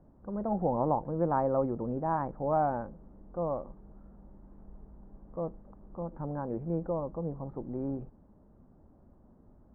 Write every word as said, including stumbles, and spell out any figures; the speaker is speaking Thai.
ก็ไม่ต้องห่วงเราหรอกไม่เป็นไรเราอยู่ตรงนี้ได้เพราะว่าก็ก็ก็ทำงานอยู่ที่นี่ก็ก็มีความสุขดี